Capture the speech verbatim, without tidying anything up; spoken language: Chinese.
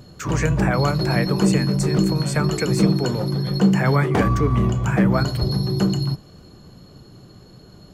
出身台湾台东县金峰乡正兴部落，台湾原住民排湾族。